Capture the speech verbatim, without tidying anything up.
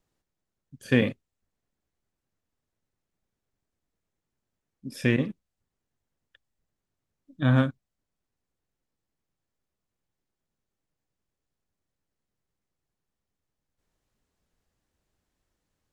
Sí, sí, ajá,